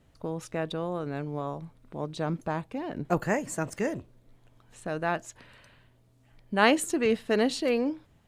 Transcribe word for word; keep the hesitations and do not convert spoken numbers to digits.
school schedule, and then we'll we'll jump back in. Okay, sounds good. So that's nice to be finishing